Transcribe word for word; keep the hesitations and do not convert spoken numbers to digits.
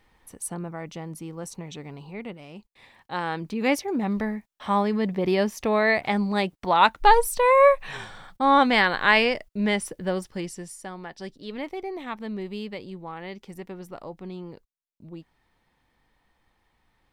that some of our Gen Z listeners are going to hear today. Um, do you guys remember Hollywood Video Store and like Blockbuster? Oh man, I miss those places so much. Like even if they didn't have the movie that you wanted, because if it was the opening week